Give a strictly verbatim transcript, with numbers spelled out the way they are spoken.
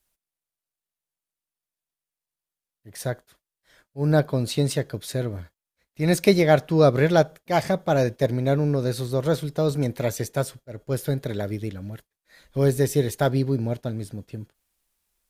Exacto. Una conciencia que observa. Tienes que llegar tú a abrir la caja para determinar uno de esos dos resultados mientras está superpuesto entre la vida y la muerte. O es decir, está vivo y muerto al mismo tiempo.